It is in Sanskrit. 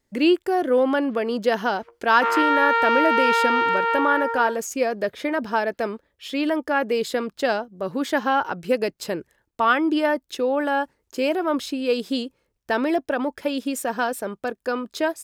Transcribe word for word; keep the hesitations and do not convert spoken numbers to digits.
ग्रीक रोमन वणिजः प्राचीन तमिळदेशं, वर्तमानकालस्य दक्षिणभारतं, श्रीलङ्कादेशं च बहुशः अभ्यगच्छन्, पाण्ड्य चोल चेरवंशीयैः तमिळप्रमुखैः सह सम्पर्कं च